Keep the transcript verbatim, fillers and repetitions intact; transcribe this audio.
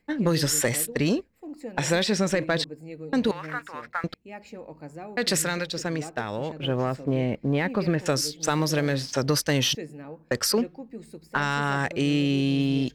Boli to Kiedy wyszedł, sestry a strašne funkcjonariusze som sa jej podjęli páčila wobec niego tam tu, tam tu, interwencję. tam tu. Jak się okazało, Čo sa rande, čo sa mi piętnastolatek stalo, že posiadał przy vlastne sobie nejako sme niewielką sa, ilość samozrejme, marihuany. sa dostaneš Przyznał, k sexu że kupił substancję a zabronione w jednej z i